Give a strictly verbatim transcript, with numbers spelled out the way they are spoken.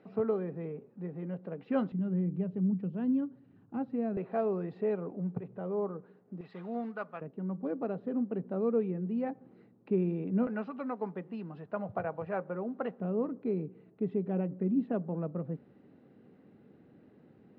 no solo desde, desde nuestra acción, sino desde que hace muchos años, ACE ha dejado de ser un prestador de segunda para quien no puede, para ser un prestador hoy en día que no, nosotros no competimos, estamos para apoyar, pero un prestador que, que se caracteriza por la profesión.